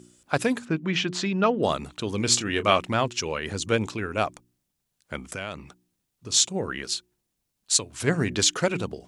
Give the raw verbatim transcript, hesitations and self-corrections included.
I think that we should see no one till the mystery about Mountjoy has been cleared up. And then, the story is so very discreditable.